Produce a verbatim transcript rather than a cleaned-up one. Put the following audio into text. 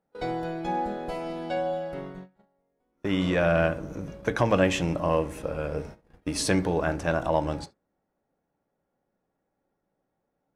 The, uh, the combination of uh, these simple antenna elements